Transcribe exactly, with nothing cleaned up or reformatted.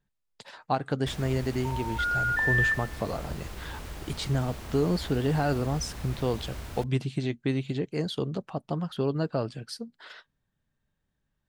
Arkadaşına yine dediğin gibi işte hani konuşmak falan, hani içine attığın sürece her zaman sıkıntı olacak. O birikecek birikecek, en sonunda patlamak zorunda kalacaksın.